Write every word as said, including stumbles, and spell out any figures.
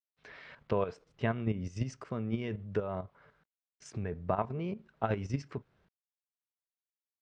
Тоест, тя не изисква ние да сме бавни, а изисква